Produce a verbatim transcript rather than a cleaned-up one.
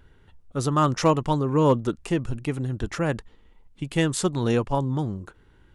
As a man trod upon the road that Kib had given him to tread, he came suddenly upon Mung.